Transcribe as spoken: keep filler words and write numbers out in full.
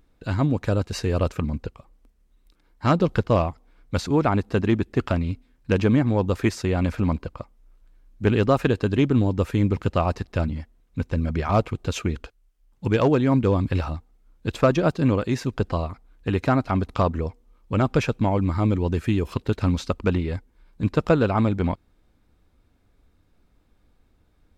أهم وكالات السيارات في المنطقة. هذا القطاع مسؤول عن التدريب التقني لجميع موظفي الصيانة في المنطقة، بالإضافة لتدريب الموظفين بالقطاعات الثانية مثل المبيعات والتسويق. وبأول يوم دوام إلها اتفاجأت أنه رئيس القطاع اللي كانت عم بتقابله وناقشت معه المهام الوظيفية وخطتها المستقبلية انتقل للعمل بم...